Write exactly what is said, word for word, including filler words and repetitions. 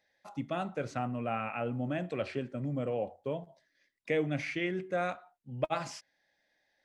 I Panthers hanno la, al momento la scelta numero otto, che è una scelta bassa